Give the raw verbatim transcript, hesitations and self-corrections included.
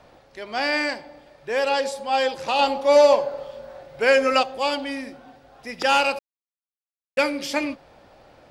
कि मैं डेरा इस्माइल खान को बैनुल अक़वामी तिजारत जंक्शन